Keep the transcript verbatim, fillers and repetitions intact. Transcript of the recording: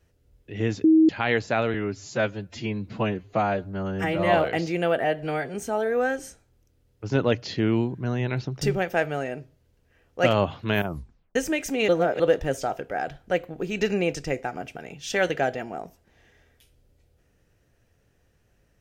his entire salary was seventeen point five million dollars. I know. And do you know what Ed Norton's salary was? Wasn't it like two million or something? two point five million. Like, oh, man. This makes me a little bit pissed off at Brad. Like, he didn't need to take that much money. Share the goddamn wealth.